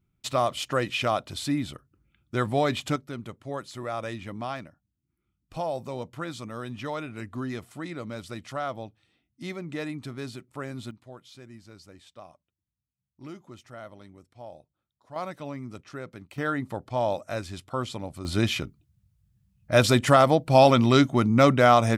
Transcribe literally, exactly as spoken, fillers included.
stopped straight shot to Caesar. Their voyage took them to ports throughout Asia Minor. Paul, though a prisoner, enjoyed a degree of freedom as they traveled, even getting to visit friends in port cities as they stopped. Luke was traveling with Paul, chronicling the trip and caring for Paul as his personal physician. As they traveled, Paul and Luke would no doubt have